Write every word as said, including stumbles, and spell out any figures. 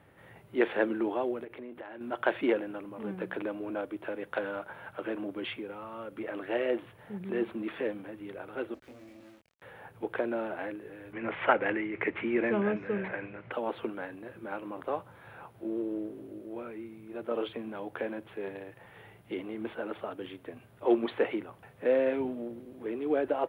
يفهم اللغة ولكن يتعمق فيها، لأن المرضى يتكلمون بطريقة غير مباشرة بألغاز، لازم نفهم هذه الألغاز. وكان من الصعب علي كثيرا أن التواصل مع مع المرضى، وإلى درجة أنه كانت يعني مسألة صعبة جدا أو مستحيلة. يعني وهذا